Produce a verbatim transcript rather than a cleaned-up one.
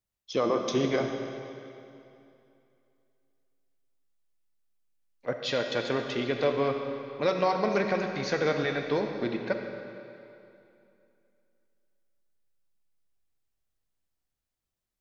चलो ठीक है। अच्छा अच्छा, चलो ठीक है तब। मतलब नॉर्मल मेरे ख्याल से टी शर्ट अगर ले लें तो कोई दिक्कत।